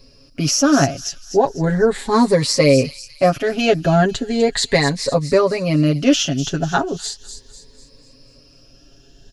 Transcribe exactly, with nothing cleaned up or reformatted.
Besides, what would her father say after he had gone to the expense of building an addition to the house?